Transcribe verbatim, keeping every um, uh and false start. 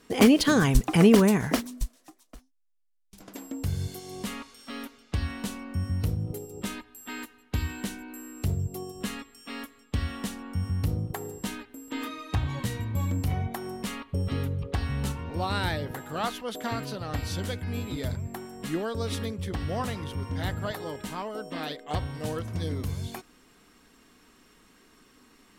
Anytime, anywhere. Live across Wisconsin on Civic Media, you're listening to Mornings with Pat Kreitlow, powered by Up North News.